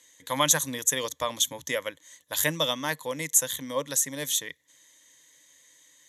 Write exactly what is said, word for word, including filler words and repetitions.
כמובן שאנחנו נרצה לראות פער משמעותי, אבל לכן ברמה העקרונית צריך מאוד לשים לב ש...